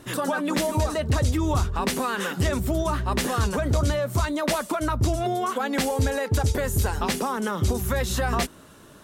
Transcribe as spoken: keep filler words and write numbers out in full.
Kwani umeleta jua? Hapana. Je, mvua? Hapana. Wewe ndo unayefanya watu wanapumua? Kwani umeleta pesa? Hapana. Kuvesha?